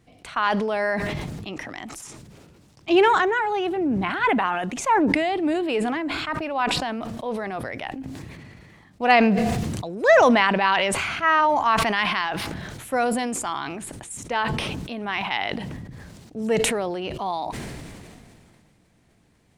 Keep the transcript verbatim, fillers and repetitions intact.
toddler increments. And you know, I'm not really even mad about it. These are good movies, and I'm happy to watch them over and over again. What I'm a little mad about is how often I have Frozen songs stuck in my head, literally all